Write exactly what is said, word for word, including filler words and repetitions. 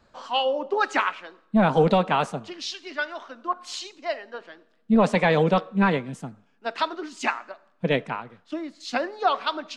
好多假神，因為好多假神。這個世界上有很多欺騙人的神，呢個世界有好多呃人嘅神，那他們都是假的，佢哋係假嘅。所以神要他們知